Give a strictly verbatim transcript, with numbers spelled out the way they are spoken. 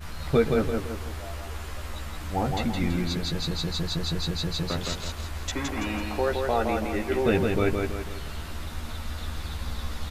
put want to use to the corresponding digital input